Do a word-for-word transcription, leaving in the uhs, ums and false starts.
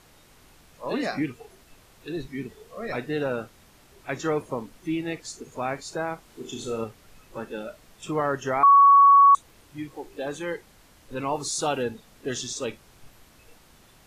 Oh it yeah, is beautiful. It is beautiful. Oh yeah. I did a, I drove from Phoenix to Flagstaff, which is a like a two-hour drive. Beautiful desert. And then all of a sudden, there's just like